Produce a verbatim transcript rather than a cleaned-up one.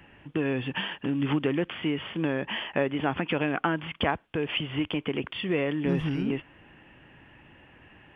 De, au niveau de l'autisme, euh, des enfants qui auraient un handicap physique, intellectuel. Mm-hmm. C'est